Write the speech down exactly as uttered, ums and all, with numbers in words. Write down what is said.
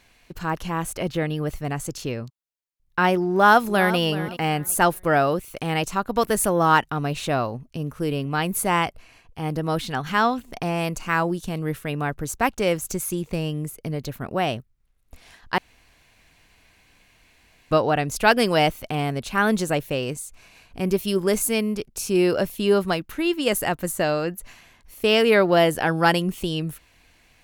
podcast, A Journey with Vanessa Chiu. I love learning, love learning and self-growth, and I talk about this a lot on my show, including mindset and emotional health and how we can reframe our perspectives to see things in a different way. I- but what I'm struggling with and the challenges I face. And if you listened to a few of my previous episodes, failure was a running theme